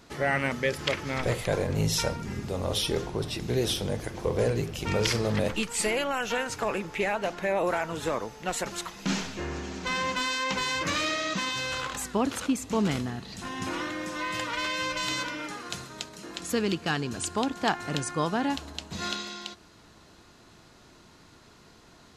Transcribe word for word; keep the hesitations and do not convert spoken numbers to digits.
Hrana besplatna. Pehare nisam donosio kući, bili su nekako veliki, mrzilo me. I cela ženska olimpijada peva u ranu zoru, na srpskom. Sportski spomenar. Sa velikanima sporta razgovara